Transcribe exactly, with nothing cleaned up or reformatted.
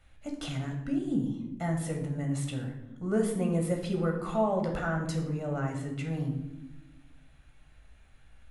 "It cannot be," answered the minister, listening as if he were called upon to realize a dream.